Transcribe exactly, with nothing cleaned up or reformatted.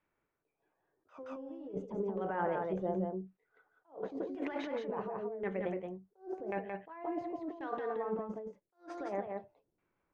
Please tell me all about it, she said. Oh, she's, she's lecturing about how and everything. Oh, Slayer, why are you scrolling shelved in the wrong place? Oh, Slayer,